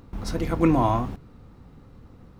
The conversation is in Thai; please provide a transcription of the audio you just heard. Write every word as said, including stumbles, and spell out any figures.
สวัสดีครับคุณหมอ